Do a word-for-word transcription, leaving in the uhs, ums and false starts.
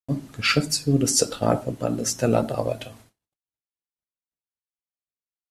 Geschäftsführer des Zentralverbandes der Landarbeiter.